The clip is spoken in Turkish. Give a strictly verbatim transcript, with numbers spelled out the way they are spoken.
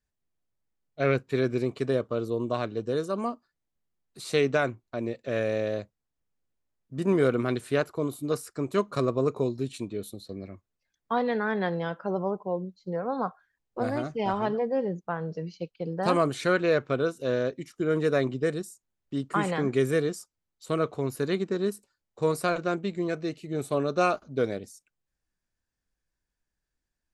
Evet, pre-drink'i de yaparız, onu da hallederiz ama şeyden hani eee, bilmiyorum, hani fiyat konusunda sıkıntı yok, kalabalık olduğu için diyorsun sanırım. Aynen aynen ya, kalabalık olduğu için diyorum ama o Aha, neyse ya, aha. hallederiz bence bir şekilde. Tamam, şöyle yaparız. Ee, üç gün önceden gideriz. Bir iki üç gün Aynen. gezeriz. Sonra konsere gideriz. Konserden bir gün ya da iki gün sonra da döneriz.